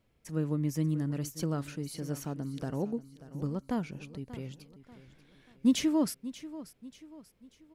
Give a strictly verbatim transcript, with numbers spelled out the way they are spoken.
своего мезонина на расстилавшуюся за садом дорогу, была та же, что и прежде. «Ничего, ничего, ничего, ничего».